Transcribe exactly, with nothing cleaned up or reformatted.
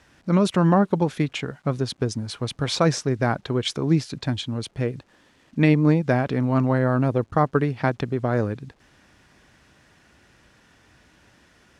The most remarkable feature of this business was precisely that to which the least attention was paid, namely that in one way or another property had to be violated.